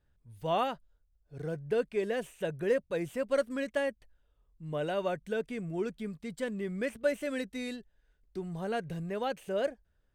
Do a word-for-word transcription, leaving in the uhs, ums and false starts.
व्वा! रद्द केल्यास सगळे पैसे परत मिळतायत. मला वाटलं की मूळ किंमतीच्या निम्मेच पैसे मिळतील. तुम्हाला धन्यवाद, सर.